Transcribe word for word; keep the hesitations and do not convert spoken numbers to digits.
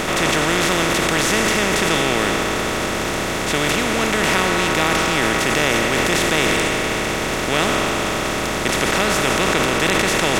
to Jerusalem to present him to the Lord. So if you wondered how we got here today with this baby, well, it's because the book of Leviticus told